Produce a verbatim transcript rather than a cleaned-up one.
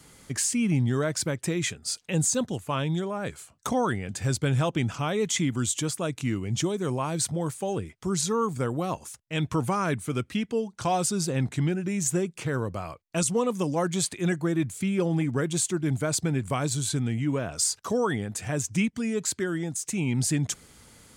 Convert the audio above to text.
exceeding your expectations, and simplifying your life. Corient has been helping high achievers just like you enjoy their lives more fully, preserve their wealth, and provide for the people, causes, and communities they care about. As one of the largest integrated fee-only registered investment advisors in the U S, Corient has deeply experienced teams in